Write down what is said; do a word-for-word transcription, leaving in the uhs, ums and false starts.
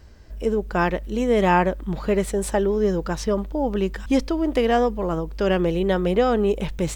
Educar, Liderar, Mujeres en Salud y Educación Pública, y estuvo integrado por la doctora Melina Meroni, especialista